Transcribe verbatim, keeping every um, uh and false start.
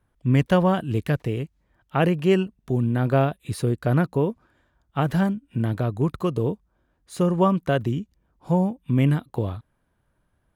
ᱢᱮᱛᱟᱣᱟᱜ ᱞᱮᱠᱟᱛᱮ ᱟᱨᱮᱜᱮᱞ ᱯᱩᱱ ᱱᱟᱜᱟ ᱤᱥᱚᱭ ᱠᱟᱱᱟᱠᱚ, ᱟᱫᱷᱟᱱ ᱱᱟᱜᱟ ᱜᱩᱴ ᱠᱚᱫᱚ ᱥᱚᱨᱣᱟᱢ ᱛᱟᱫᱤ ᱦᱚᱸ ᱢᱮᱱᱟᱜ ᱠᱚᱣᱟ ᱾